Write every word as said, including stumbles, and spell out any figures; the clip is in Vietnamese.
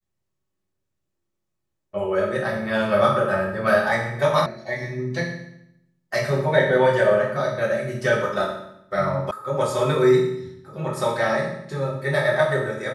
Ồ, em biết anh ờ, ngoài Bắc rồi này, nhưng mà anh gốc anh anh chắc anh không có về quê bao giờ đấy, có đợt anh đi chơi một lần vào, có một số lưu ý, có một số cái chưa cái nào em áp dụng được thì em